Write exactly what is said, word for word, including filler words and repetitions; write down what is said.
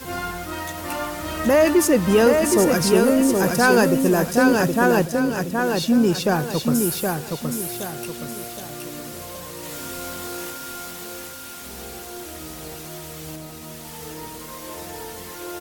Ɗaya bisa biyar sau ashirin a tara da talatin a tara a tara shi ne sha takwas.